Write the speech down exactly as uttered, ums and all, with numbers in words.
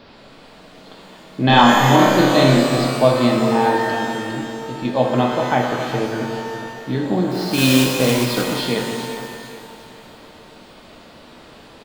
Now, one of the things this plugin has done for you, if you open up the Hypershader, you're going to see a surface shader.